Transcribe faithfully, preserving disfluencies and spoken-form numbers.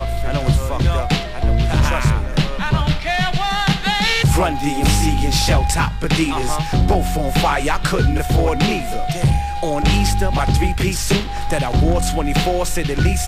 I know it's fucked up. I know it's trust me. I don't care what they say. Run D M C and shell top Adidas, uh-huh. Both on fire, I couldn't afford neither. On Easter, my three-piece suit that I wore twenty-four said at least